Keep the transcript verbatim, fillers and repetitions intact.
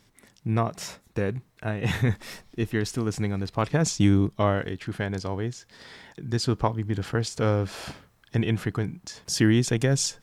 not dead. I, if you're still listening on this podcast, you are a true fan as always. This will probably be the first of an infrequent series, I guess.